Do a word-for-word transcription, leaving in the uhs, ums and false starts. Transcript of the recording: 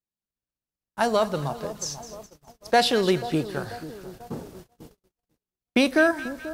I love the Muppets, especially Beaker. Beaker